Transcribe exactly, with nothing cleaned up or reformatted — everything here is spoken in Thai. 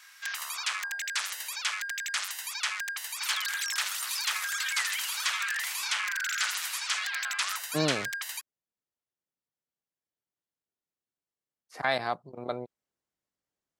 อืม ใช่ครับ มัน